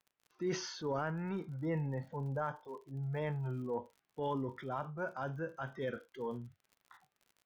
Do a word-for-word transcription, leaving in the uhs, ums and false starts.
Stesso anni venne fondato il Menlo Polo Club ad Atherton.